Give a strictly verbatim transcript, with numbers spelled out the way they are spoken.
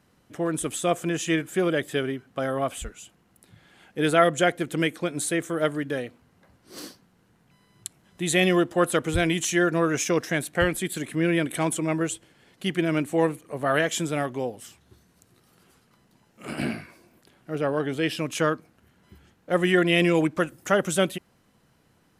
Importance of self-initiated field activity by our officers. It is our objective to make Clinton safer every day. These annual reports are presented each year in order to show transparency to the community and the council members, keeping them informed of our actions and our goals. There's our organizational chart. Every year in the annual, we try to present to you